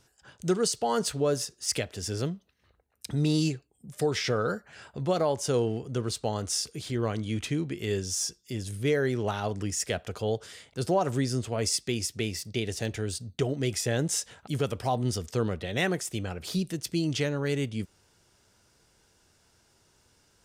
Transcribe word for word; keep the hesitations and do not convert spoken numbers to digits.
The response was skepticism. Me, for sure, but also the response here on YouTube is is very loudly skeptical. There's a lot of reasons why space-based data centers don't make sense. You've got the problems of thermodynamics, the amount of heat that's being generated. You've